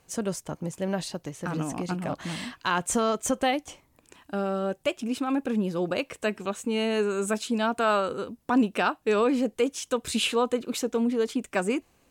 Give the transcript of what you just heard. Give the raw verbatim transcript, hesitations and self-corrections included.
co dostat, myslím na šaty, se vždycky ano, říkal. Ano, ano. A co, co teď? Teď, když máme první zoubek, tak vlastně začíná ta panika, jo, že teď to přišlo, teď už se to může začít kazit.